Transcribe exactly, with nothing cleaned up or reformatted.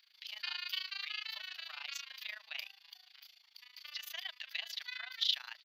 pin on eight three over the rise in the fairway. To set up the best approach shot,